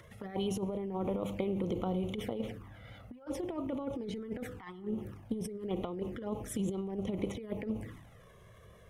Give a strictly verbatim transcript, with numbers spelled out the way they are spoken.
varies over an order of ten to the power eighty-five. We also talked about measurement of time using an atomic clock, cesium one thirty-three atom.